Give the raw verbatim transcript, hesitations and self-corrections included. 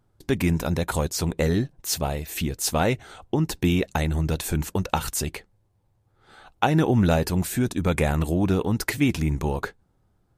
beginnt an der Kreuzung L zweihundertvierundzwanzig und B hundertfünfundachtzig. Eine Umleitung führt über Gernrode und Quedlinburg.